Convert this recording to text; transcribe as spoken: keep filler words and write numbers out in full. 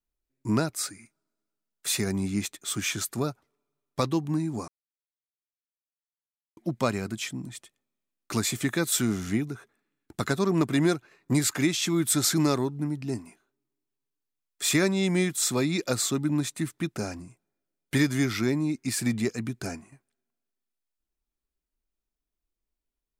нации. Все они есть существа, подобные вам. Упорядоченность, классификацию в видах, по которым, например, не скрещиваются с инородными для них. Все они имеют свои особенности в питании, передвижении и среде обитания.